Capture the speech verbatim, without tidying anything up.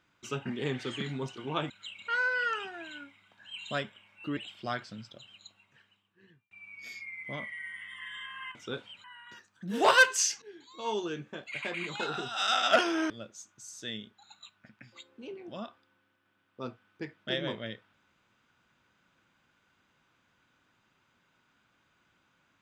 the second game, so people must have liked like Greek flags and stuff. What? That's it. What? Hole in head and hole. Let's see. What? Well, pick, pick wait, wait, wait.